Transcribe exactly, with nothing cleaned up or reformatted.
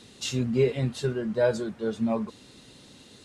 To get into the desert, there's no